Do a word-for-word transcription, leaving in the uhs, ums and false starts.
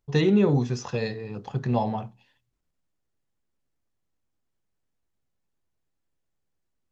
Protéiné ou ce serait un truc normal?